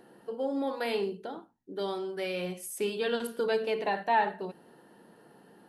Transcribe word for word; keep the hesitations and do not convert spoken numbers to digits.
Hubo un momento donde sí yo los tuve que tratar, tuve